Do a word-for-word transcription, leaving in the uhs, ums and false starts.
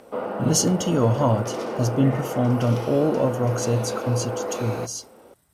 "Listen to Your Heart" has been performed on all of Roxette's concert tours.